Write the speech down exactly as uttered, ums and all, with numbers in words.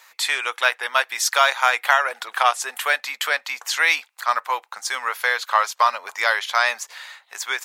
two look like they might be sky-high car rental costs in twenty twenty-three. Conor Pope, Consumer Affairs correspondent with the Irish Times, is with